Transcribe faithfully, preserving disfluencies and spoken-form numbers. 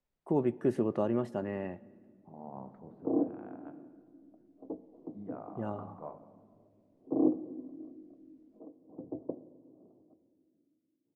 構びっくりすることありましたね。ああ、そうですよね。いやー、いやーなんか